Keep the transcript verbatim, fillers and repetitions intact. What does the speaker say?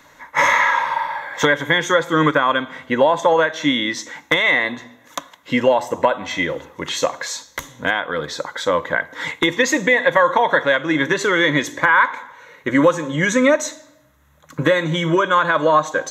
So we have to finish the rest of the room without him. He lost all that cheese, and he lost the button shield, which sucks. That really sucks. Okay. If this had been, if I recall correctly, I believe if this had been his pack, if he wasn't using it, then he would not have lost it.